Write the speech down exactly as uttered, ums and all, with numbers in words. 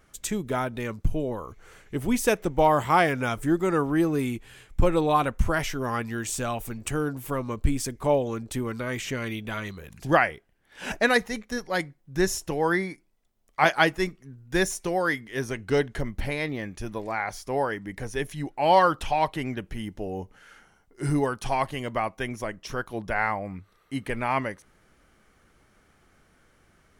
It's too goddamn poor. If we set the bar high enough, you're going to really put a lot of pressure on yourself and turn from a piece of coal into a nice shiny diamond. Right. And I think that, like, this story, I, I think this story is a good companion to the last story, because if you are talking to people who are talking about things like trickle down economics,